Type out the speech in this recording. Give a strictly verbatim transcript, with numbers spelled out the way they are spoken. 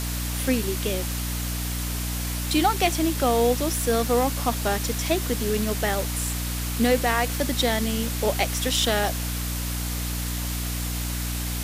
freely give. Do not get any gold or silver or copper to take with you in your belts, no bag for the journey or extra shirt